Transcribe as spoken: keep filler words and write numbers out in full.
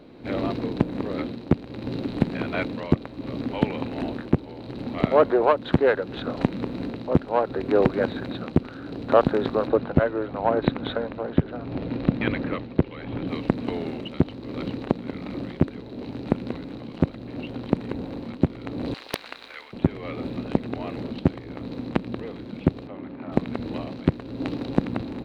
El Apo Crust, and that brought uh, Mola along. For what, did, what scared him so? What, what did he go against it so? Thought they was going to put the niggers and the whites in the same place or something? In a couple of places, those polls, that's what that's what they were. I read they were both that way, fellas like these people. But uh, there were two other things. One was the uh, really this public housing lobby.